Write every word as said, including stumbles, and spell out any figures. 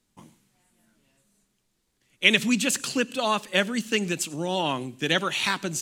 And if we just clipped off everything that's wrong that ever happens